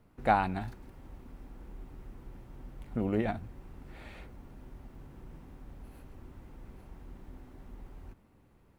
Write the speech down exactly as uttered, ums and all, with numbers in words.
การนะรู้หรือยัง